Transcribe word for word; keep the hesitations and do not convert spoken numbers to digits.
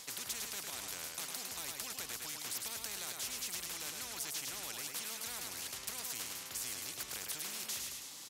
Reducere pe bandă. Acum ai pulpe de pui cu spate la cinci virgulă nouăzeci și nouă lei kilogramul. Profi. Zilnic prețuri mici.